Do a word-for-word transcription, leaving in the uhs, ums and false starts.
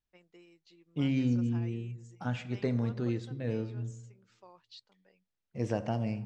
Depender de manter suas E raízes, acho que tem tem uma muito isso coisa meio mesmo. assim forte também. Exatamente.